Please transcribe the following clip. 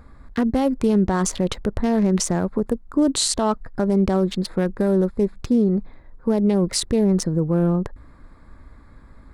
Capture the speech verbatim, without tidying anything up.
I begged the ambassador to prepare himself with a good stock of indulgence for a girl of fifteen who had no experience of the world.